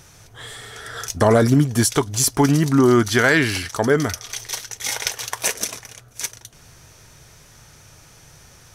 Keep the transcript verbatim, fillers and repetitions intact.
Dans la limite des stocks disponibles, dirais-je, quand même.